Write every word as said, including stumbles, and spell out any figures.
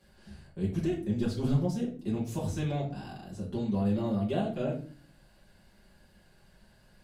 euh, écouter et me dire ce que vous en pensez. Et donc forcément, bah, ça tombe dans les mains d'un gars quand même.